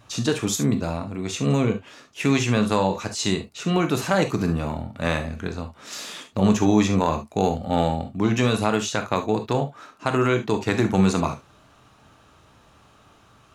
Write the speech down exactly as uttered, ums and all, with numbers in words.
진짜 좋습니다. 그리고 식물 키우시면서 같이 식물도 살아있거든요. 예, 그래서 너무 좋으신 것 같고 어, 물 주면서 하루 시작하고 또 하루를 또 개들 보면서 막